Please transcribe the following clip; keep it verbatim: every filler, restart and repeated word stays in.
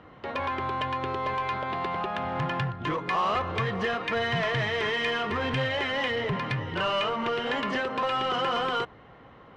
जो आप जपे अब रे नाम जपा